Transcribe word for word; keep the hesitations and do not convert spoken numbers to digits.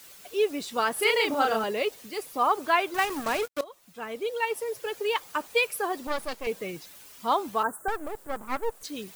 ई विश्वासे नहि भऽ रहल अछि जे सब गाइडलाइन मानितो ड्राइविंग लाइसेंस प्रक्रिया एतेक सहज भऽ सकैत अछि। हम वास्तवमे प्रभावित छी।